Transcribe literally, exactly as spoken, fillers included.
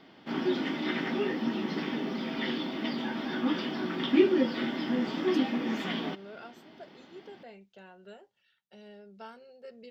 Aslında iyi de denk geldi. Eee, ben de